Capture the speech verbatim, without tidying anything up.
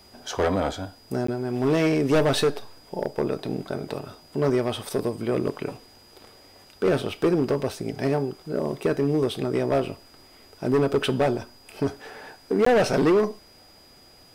Σχολεμένος, ε. Ναι, ναι, ναι. Μου λέει, διάβασέ το. Πω, λέω, τι μου κάνει τώρα. Πού να διαβάσω αυτό το βιβλίο ολόκληρο. Πήγα στο σπίτι μου, το είπα στην γυναίκα μου, λέω, και τι μου έδωσε να διαβάζω. Αντί να παίξω μπάλα. Διάβασα λίγο.